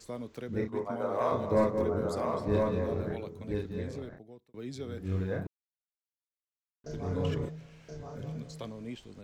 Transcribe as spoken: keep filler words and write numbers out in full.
stvarno trebaju biti malo realno, da se trebaju zamrzati olako nekakve izjave, pogotovo izjave naših stanovništva.